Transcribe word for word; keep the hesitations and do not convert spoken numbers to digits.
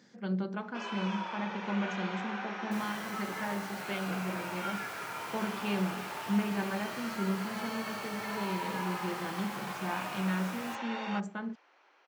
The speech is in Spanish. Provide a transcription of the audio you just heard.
de pronto otra ocasión para que conversemos un poco más acerca de esos temas, de las guerras, porque me llama la atención incluso los temas de los vietnamitas. O sea, en Asia han sido bastante